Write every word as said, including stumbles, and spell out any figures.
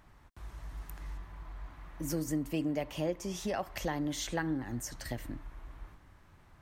So sind wegen der Kälte hier auch kleine Schlangen anzutreffen.